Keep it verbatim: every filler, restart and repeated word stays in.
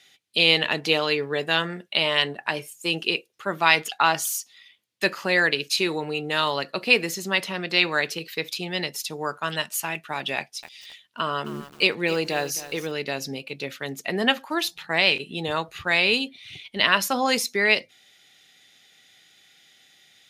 in a daily rhythm. And I think it provides us the clarity too, when we know like, okay, this is my time of day where I take fifteen minutes to work on that side project. Um, it really does, it really does make a difference. And then of course, pray, you know, pray and ask the Holy Spirit